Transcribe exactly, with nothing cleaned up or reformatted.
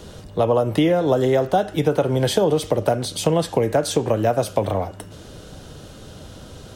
La valentia, la lleialtat i determinació dels espartans són les qualitats subratllades pel relat.